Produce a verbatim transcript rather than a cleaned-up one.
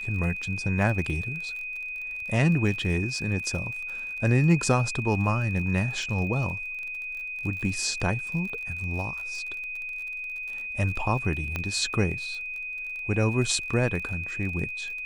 and merchants and navigators, and which is, in itself, an inexhaustible mine of national wealth, would be stifled and lost, and poverty and disgrace would overspread a country which,